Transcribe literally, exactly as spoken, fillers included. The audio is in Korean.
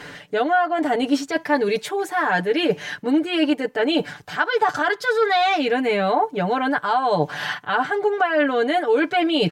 영어학원 다니기 시작한 우리 초사 아들이 뭉디 얘기 듣더니 답을 다 가르쳐주네 이러네요. 영어로는 아오, 아, 한국말로는 올빼미,